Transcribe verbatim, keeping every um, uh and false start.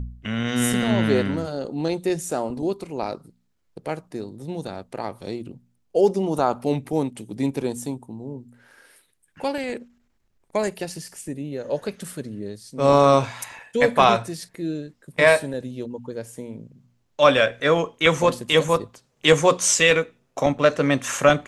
Se não houver Hum, uma, uma intenção do outro lado, da parte dele, de mudar para Aveiro, ou de mudar para um ponto de interesse em comum, qual é, qual é que achas que seria? Ou o que é que tu farias? ah, Tu epá, acreditas que, que é, funcionaria uma coisa assim olha, eu, eu com vou, esta eu vou, distância? eu vou-te ser completamente franco